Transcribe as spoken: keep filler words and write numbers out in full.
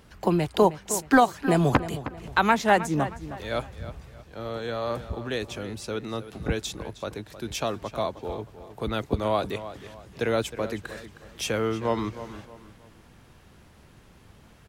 Come to sploh ne moti. A imaš rad zimo? Ja, ja, ja oblečem se nadpoprečno, pa tak tudi šal pa kapo, kot ne ponavadi. Drugače pa tak, če vam